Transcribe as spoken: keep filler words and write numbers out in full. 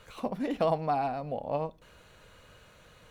เขาไม่ยอมมาหมอ